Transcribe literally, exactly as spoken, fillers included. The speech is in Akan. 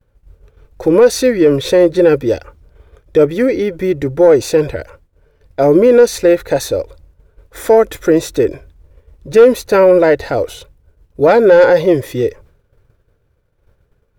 Kumasi Wiemhyɛn Gyinabea, W E B Du Bois Center, Elmina Slave Castle, Fort Princeton, Jamestown Lighthouse, Wana Ahemfie.